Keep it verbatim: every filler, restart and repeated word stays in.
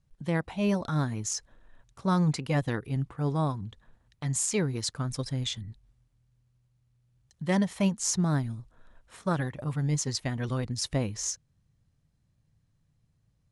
Their pale eyes clung together in prolonged and serious consultation. Then a faint smile fluttered over Missus van der Luyden's face.